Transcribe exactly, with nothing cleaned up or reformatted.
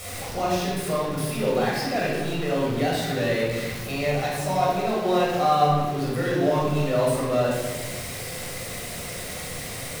Question from the field. I actually got an email yesterday, and I thought, you know what, um, it was a very long email from a